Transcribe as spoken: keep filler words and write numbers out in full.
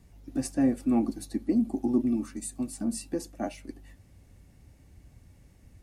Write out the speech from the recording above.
И, поставив ногу на ступеньку, улыбнувшись, он сам себя спрашивает: